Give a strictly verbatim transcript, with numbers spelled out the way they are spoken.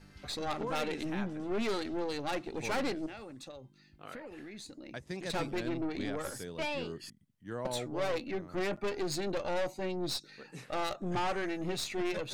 talks a lot about it, and happening. You really, really like it, which Hoarding. I didn't know until right. fairly recently. I think at how big into it we you have were. To say, like, you're, you're all That's right. Your grandpa is into all things uh, modern in history of